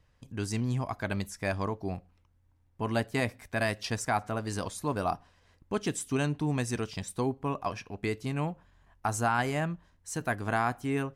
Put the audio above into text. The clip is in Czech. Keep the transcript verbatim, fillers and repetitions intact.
do zimního akademického roku. Podle těch, které Česká televize oslovila, počet studentů meziročně stoupl až o pětinu a zájem se tak vrátil